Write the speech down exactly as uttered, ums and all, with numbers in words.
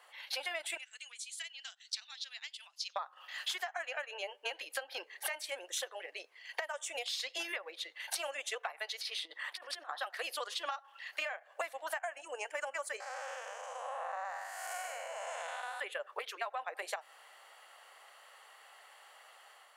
行政院去年核定为期三年的强化社会安全网计划，需在二零二零年年底增聘三千名的社工人力，但到去年十一月为止，进用率只有百分之七十，这不是马上可以做的事吗？第二，卫福部在二零一五年推动六岁岁者为主要关怀对象。